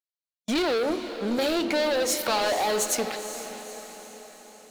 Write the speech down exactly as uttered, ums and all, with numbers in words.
You may go as far as to